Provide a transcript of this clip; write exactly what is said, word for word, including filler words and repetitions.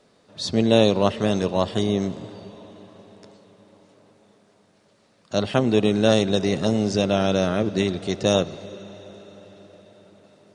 بسم الله الرحمن الرحيم. الحمد لله الذي أنزل على عبده الكتاب